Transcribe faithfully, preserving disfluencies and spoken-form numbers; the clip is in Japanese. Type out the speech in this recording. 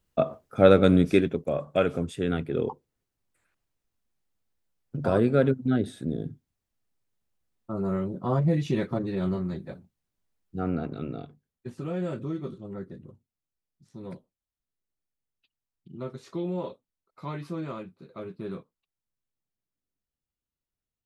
あ、体が抜けるとかあるかもしれないけど、ガあ、リガリはないっすね。あ、なるほど。アンヘルシーな感じにはなんないんだ。なんないなんない。で、その間はどういうこと考えてんの？その、なんか思考も変わりそうにはある、ある程度。